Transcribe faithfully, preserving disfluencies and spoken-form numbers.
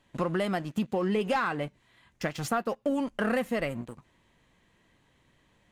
un problema di tipo legale, cioè c'è stato un referendum.